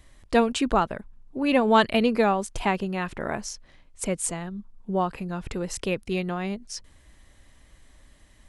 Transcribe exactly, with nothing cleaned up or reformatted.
"Don't you bother. We don't want any girls tagging after us," said Sam, walking off to escape the annoyance.